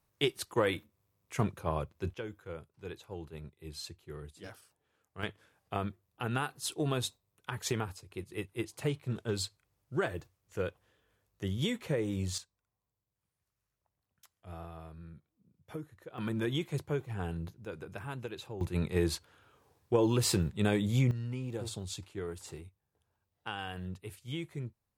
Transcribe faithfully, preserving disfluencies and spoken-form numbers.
its great trump card, the joker that it's holding, is security. Yes. Right? Um, and that's almost axiomatic. It's, it, it's taken as read that the U K's um, poker, I mean, the U K's poker hand, the, the, the hand that it's holding is, well, listen, you know, you need us on security. And if you can